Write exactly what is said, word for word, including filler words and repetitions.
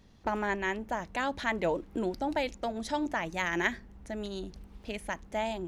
ประมาณนั้นจาก เก้าพัน เดี๋ยวหนูต้องไปตรงช่องจ่ายยานะจะมีเภสัชแจ้ง